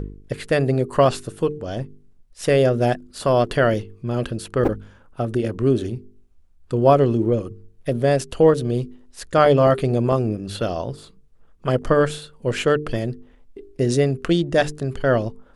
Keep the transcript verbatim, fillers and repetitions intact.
extending across the footway, say of that solitary mountain spur of the Abruzzi, the Waterloo Road, advanced towards me, skylarking among themselves. My purse or shirt-pin is in predestined peril